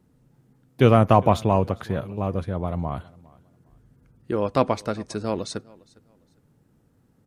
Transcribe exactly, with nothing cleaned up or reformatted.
Jotain tapaslautasia lautasia varmaan. Joo, tapasta sitten se olla se